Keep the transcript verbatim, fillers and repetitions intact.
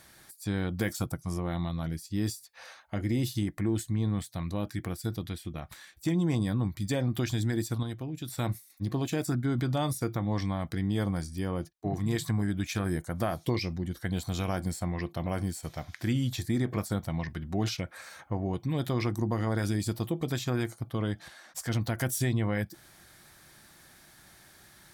декса, так называемый анализ, есть огрехи плюс-минус там два-три процента туда-сюда. Тем не менее, ну, идеально точно измерить все равно не получится. Не получается биоимпеданс, это можно примерно сделать по внешнему виду человека. Да, тоже будет, конечно же, разница, может там разница там три-четыре процента, может быть больше. Вот. Но это уже, грубо говоря, зависит от опыта человека, который, скажем так, оценивает.